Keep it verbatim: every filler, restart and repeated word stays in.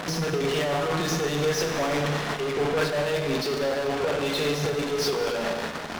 इसमें देखिए आप लोग किस तरीके से पॉइंट एक ऊपर जा रहा है, नीचे जा रहा है, ऊपर नीचे इस तरीके से हो रहा है।